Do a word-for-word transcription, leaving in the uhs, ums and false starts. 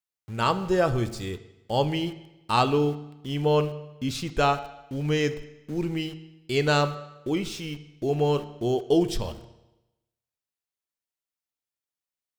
নাম দেয়া হয়েছে অমি, আলো, ইমন, ঈশিতা, উমেদ, উর্মি, এনাম, ঐশী, ওমর ও ঔছন।